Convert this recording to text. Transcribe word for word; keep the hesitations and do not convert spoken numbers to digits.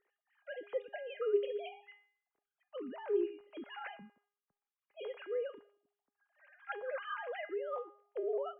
It's real. It's real.